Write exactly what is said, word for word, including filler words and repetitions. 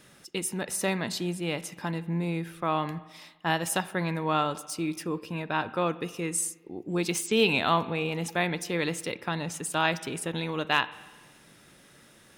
It's so much easier to kind of move from uh, the suffering in the world to talking about God, because we're just seeing it, aren't we? In this very materialistic kind of society, suddenly all of that